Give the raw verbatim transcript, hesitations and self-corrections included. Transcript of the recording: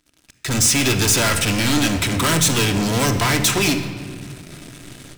conceded this afternoon and congratulated Moore by tweet